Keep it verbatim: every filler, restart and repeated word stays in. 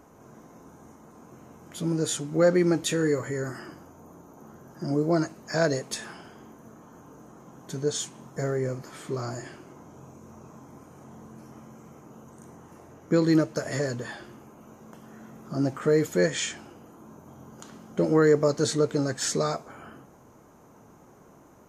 some of this webby material here, and we want to add it to this area of the fly, building up the head. On the crayfish, don't worry about this looking like slop.